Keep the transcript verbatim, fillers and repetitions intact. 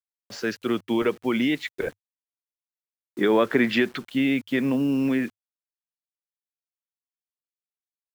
nossa estrutura política, eu acredito que, que não...